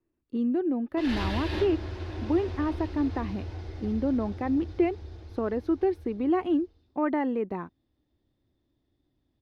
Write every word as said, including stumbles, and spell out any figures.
ᱤᱧ ᱫᱚ ᱱᱚᱝᱠᱟᱱ ᱱᱟᱣᱟ ᱠᱮᱠ ᱵᱟᱹᱧ ᱟᱸᱥ ᱟᱠᱟᱱ ᱛᱟᱦᱮᱸ ᱾ ᱤᱧ ᱫᱚ ᱱᱚᱝᱠᱟᱱ ᱢᱤᱫᱴᱟᱝ ᱥᱚᱨᱮᱥ ᱩᱛᱟᱹᱨ ᱥᱤᱵᱤᱞᱟᱜ ᱤᱧ ᱚᱨᱰᱟᱨ ᱞᱮᱫᱟ ᱾